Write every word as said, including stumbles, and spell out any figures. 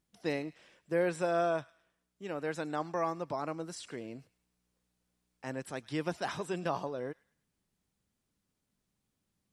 thing, there's a, you know, there's a number on the bottom of the screen, and it's like, give a thousand dollars.